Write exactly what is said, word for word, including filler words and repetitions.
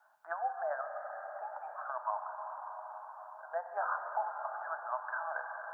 The old man was thinking for a moment, and then he hobbled up to his own cottage.